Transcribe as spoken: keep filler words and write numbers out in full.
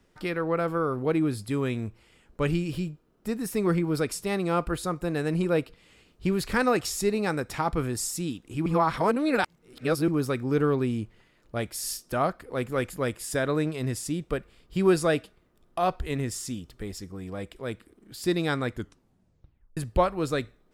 it or whatever, or what he was doing, but he, he did this thing where he was like standing up or something, and then he like he was kind of like sitting on the top of his seat. He was like literally like stuck, like like like settling in his seat, but he was like up in his seat basically, like like sitting on like the his butt was like